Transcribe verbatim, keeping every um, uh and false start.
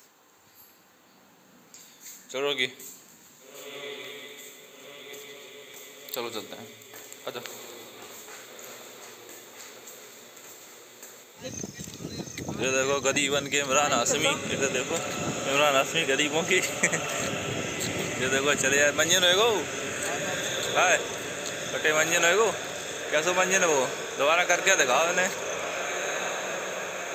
चलो रोगी, चलो चलते हैं, आजा। ये देखो गरीबन के इमरान हाशमी, इधर देखो इमरान हाशमी गरीबों की। ये देखो चले यार मंजन होएगो, हाय बटे मंजन होएगो, कैसो मंजन है वो, दोबारा करके दिखाओ इन्हें।